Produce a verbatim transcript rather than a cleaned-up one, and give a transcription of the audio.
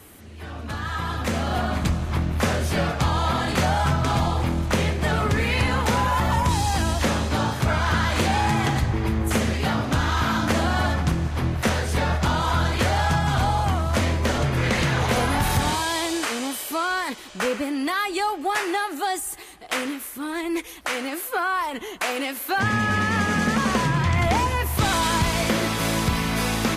Baby, now you're one of us. Ain't it fun? Ain't it fun? Ain't it fun?